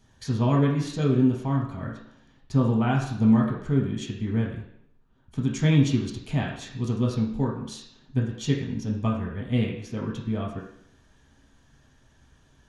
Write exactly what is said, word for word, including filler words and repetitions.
is already stowed in the farm cart till the last of the market produce should be ready, for the train she was to catch was of less importance than the chickens and butter and eggs that were to be offered.